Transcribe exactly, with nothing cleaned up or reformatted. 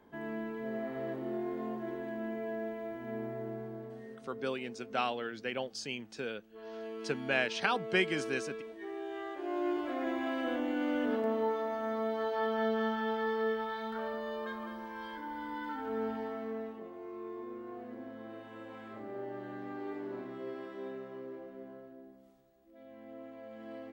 For billions of dollars, they don't seem to to mesh. How big is this at the